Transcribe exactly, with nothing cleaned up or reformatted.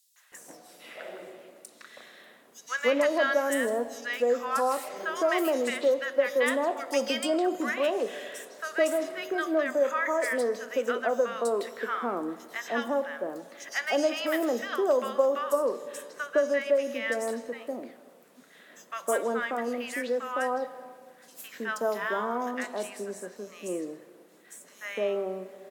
When they had done this, they caught so many fish that their nets were beginning to break. So they signaled their partners to the other boat to come and help them. And they came and filled both boats, so that they began to sink. But when Simon Peter saw it, he fell down at Jesus' knees, saying,